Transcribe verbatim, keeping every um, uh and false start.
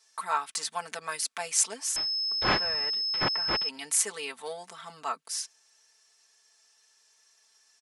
Craft is one of the most baseless, absurd, disgusting and silly of all the humbugs.